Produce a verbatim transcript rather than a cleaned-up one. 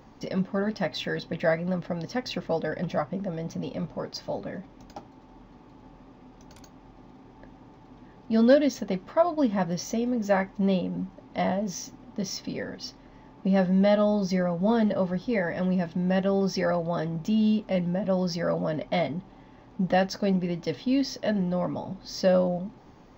to import our textures by dragging them from the texture folder and dropping them into the imports folder. You'll notice that they probably have the same exact name as the spheres. We have metal zero one over here, and we have metal zero one D and metal zero one N. That's going to be the diffuse and normal. So